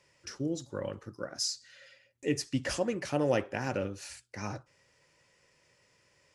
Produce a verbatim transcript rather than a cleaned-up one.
tools grow and progress. It's becoming kind of like that of, God,